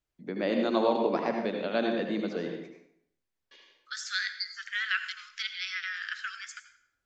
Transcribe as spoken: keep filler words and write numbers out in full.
بما ان انا برضه بحب الاغاني القديمه زيك. بص، انا اللي فاكراها لعبد المطلب اللي هي اخر اغنيه اسمها